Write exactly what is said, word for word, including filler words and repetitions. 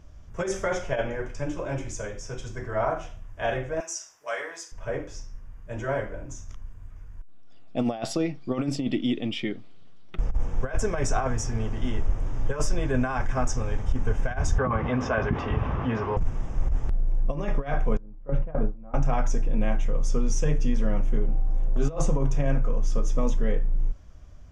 Place a fresh cab near a potential entry site such as the garage, attic vents, wires, pipes, and dryer vents. And lastly, rodents need to eat and chew. Rats and mice obviously need to eat. They also need to gnaw constantly to keep their fast-growing incisor teeth usable. Unlike rat poison, fresh cab is non-toxic and natural, so it is safe to use around food. It is also botanical, so it smells great.